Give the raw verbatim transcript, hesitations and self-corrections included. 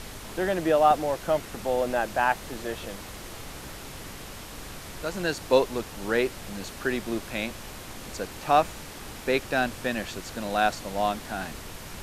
they're going to be a lot more comfortable in that back position. Doesn't this boat look great in this pretty blue paint? It's a tough, baked-on finish that's going to last a long time.